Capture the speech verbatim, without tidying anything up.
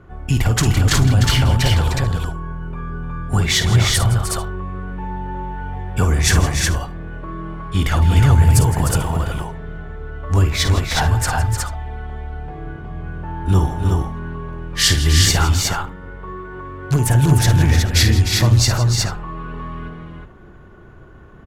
一条注定充满挑战的路，为什么要走？有人说，一条没有人走过的路，为什么坎坷走？路是理想，为在路上的人指引方向。